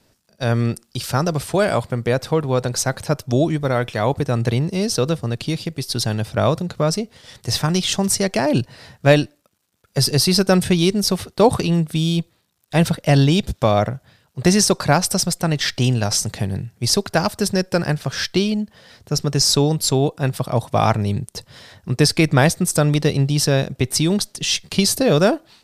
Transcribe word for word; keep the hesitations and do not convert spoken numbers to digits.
Ähm, ich fand aber vorher auch beim Berthold, wo er dann gesagt hat, wo überall Glaube dann drin ist, oder von der Kirche bis zu seiner Frau dann quasi, das fand ich schon sehr geil, weil es, es ist ja dann für jeden so doch irgendwie einfach erlebbar. Und das ist so krass, dass wir es da nicht stehen lassen können. Wieso darf das nicht dann einfach stehen, dass man das so und so einfach auch wahrnimmt? Und das geht meistens dann wieder in diese Beziehungskiste, oder?